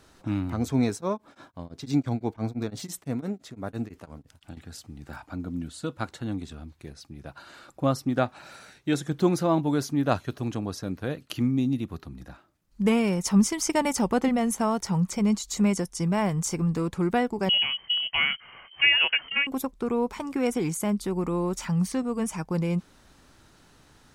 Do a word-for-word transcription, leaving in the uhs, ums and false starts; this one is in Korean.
음. 방송에서 어, 지진 경보 방송되는 시스템은 지금 마련되어 있다고 합니다. 알겠습니다. 방금 뉴스 박찬영 기자와 함께했습니다. 고맙습니다. 이어서 교통 상황 보겠습니다. 교통정보센터의 김민희 리포터입니다. 네, 점심시간에 접어들면서 정체는 주춤해졌지만 지금도 돌발 구간 고속도로 판교에서 일산 쪽으로 장수 부근 사고는